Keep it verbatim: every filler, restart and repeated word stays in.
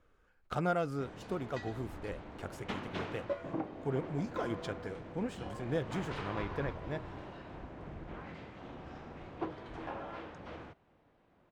必ずひとりかご夫婦で客席にいてくれて、これもういいか言っちゃって、この人別にね住所と名前言ってないからね。